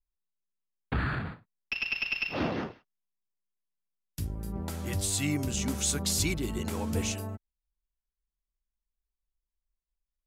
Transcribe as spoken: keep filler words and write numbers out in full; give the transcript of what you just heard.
It seems you've succeeded in your mission.